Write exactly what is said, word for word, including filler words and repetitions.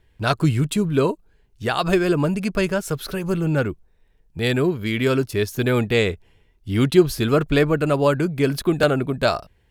నాకు యూట్యూబ్లో యాభై వేల మందికి పైగా సబ్స్క్రైబర్లు ఉన్నారు. నేను వీడియోలు చేస్తూనే ఉంటే, YouTube silver play button award గెలుచుకుంటాననుకుంటా.